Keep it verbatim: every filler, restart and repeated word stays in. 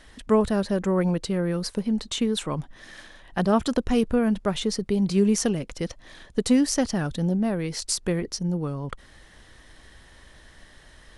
She brought out her drawing materials for him to choose from, and after the paper and brushes had been duly selected, the two set out in the merriest spirits in the world.